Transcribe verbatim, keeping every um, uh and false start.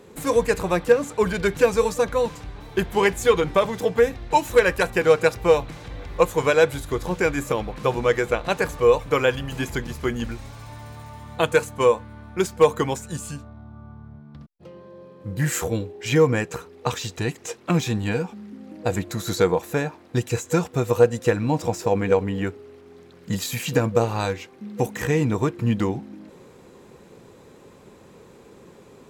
neuf euros quatre-vingt-quinze au lieu de quinze euros cinquante. Et pour être sûr de ne pas vous tromper, offrez la carte cadeau Intersport. Offre valable jusqu'au trente et un décembre dans vos magasins Intersport dans la limite des stocks disponibles. Intersport, le sport commence ici. Bûcheron, géomètre, architecte, ingénieur, avec tout ce savoir-faire, les castors peuvent radicalement transformer leur milieu. Il suffit d'un barrage pour créer une retenue d'eau